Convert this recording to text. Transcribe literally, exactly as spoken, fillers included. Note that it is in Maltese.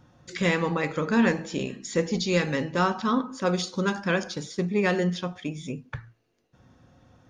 L-iskema Microguarantee se tiġi emendata sabiex tkun aktar aċċessibbli għall-intrapriżi.